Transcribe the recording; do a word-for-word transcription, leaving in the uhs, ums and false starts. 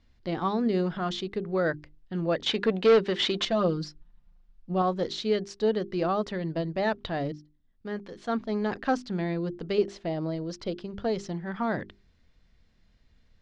They all knew how she could work and what she could give if she chose, while that she had stood at the altar and been baptized meant that something not customary with the Bates family was taking place in her heart.